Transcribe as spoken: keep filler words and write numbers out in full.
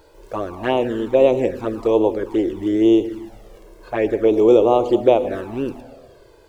ก่อนหน้านี้ก็ยังเห็นทำตัวปกติดีใครจะไปรู้หรือว่าคิดแบบนั้น